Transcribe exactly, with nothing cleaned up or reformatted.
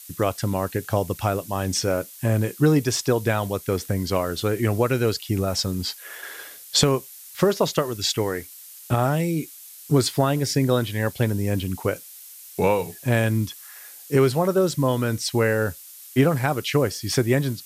brought to market called the Pilot Mindset. And it really distilled down what those things are. So, you know, what are those key lessons? So first, I'll start with the story. I was flying a single engine airplane and the engine quit. Whoa. And it was one of those moments where you don't have a choice. You said the engine's